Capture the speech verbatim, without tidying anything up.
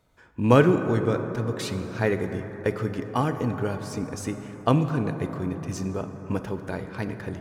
ꯃꯔꯨꯑꯣꯏꯕ ꯊꯕꯛꯁꯤꯡ ꯍꯥꯏꯔꯒꯗꯤ ꯑꯩꯈꯣꯏꯒꯤ ꯑꯥꯔꯠ ꯑꯦꯟ ꯀ꯭ꯔꯥꯐꯁꯤꯡ ꯑꯁꯤ ꯑꯃꯨꯛ ꯍꯟꯅ ꯑꯩꯈꯣꯏꯅ ꯊꯤꯖꯤꯟꯕ ꯃꯊꯧ ꯇꯥꯏ ꯍꯥꯏꯅ ꯈꯜꯂꯤ꯫